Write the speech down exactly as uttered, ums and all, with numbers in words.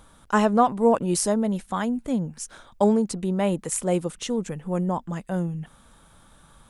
I have not brought you so many fine things, only to be made the slave of children who are not my own.